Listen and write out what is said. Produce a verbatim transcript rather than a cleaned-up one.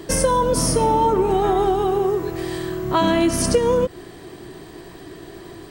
some sorrow I still